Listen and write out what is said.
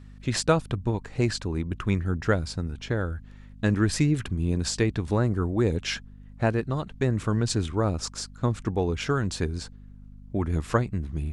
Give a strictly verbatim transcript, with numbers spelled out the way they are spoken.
He stuffed a book hastily between her dress and the chair, and received me in a state of languor which, had it not been for Missus Rusk's comfortable assurances, would have frightened me.